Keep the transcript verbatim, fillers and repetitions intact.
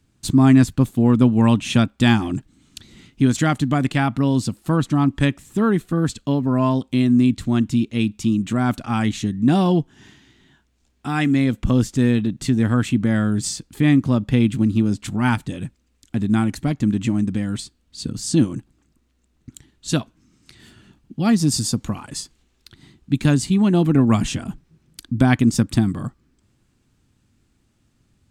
minus before the world shut down. He was drafted by the Capitals, a first-round pick, thirty-first overall in the twenty eighteen draft. I should know. I may have posted to the Hershey Bears fan club page when he was drafted. I did not expect him to join the Bears so soon. So, why is this a surprise? Because he went over to Russia back in September.